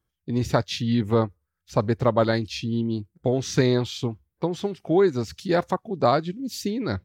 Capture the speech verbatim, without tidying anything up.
iniciativa, saber trabalhar em time, bom senso. Então são coisas que a faculdade não ensina.